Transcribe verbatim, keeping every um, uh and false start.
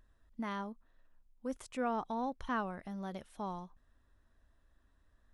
Now, withdraw all power and let it fall.